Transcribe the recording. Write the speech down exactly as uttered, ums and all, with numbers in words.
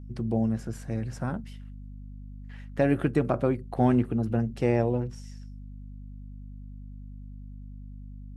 muito bom nessa série, sabe? Terry Crews tem um papel icônico nas Branquelas.